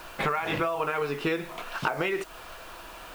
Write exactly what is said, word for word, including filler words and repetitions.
Karate belt when I was a kid. I made it